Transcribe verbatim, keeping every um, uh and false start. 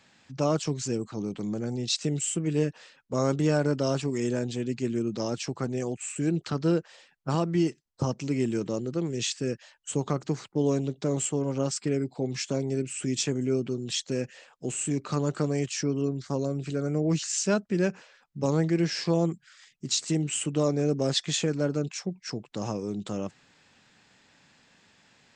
daha çok zevk alıyordum ben. Hani içtiğim su bile bana bir yerde daha çok eğlenceli geliyordu. Daha çok hani o suyun tadı daha bir tatlı geliyordu, anladın mı? İşte sokakta futbol oynadıktan sonra rastgele bir komşudan gelip su içebiliyordun. İşte o suyu kana kana içiyordun falan filan. Hani o hissiyat bile bana göre şu an içtiğim sudan ya da başka şeylerden çok çok daha ön taraf.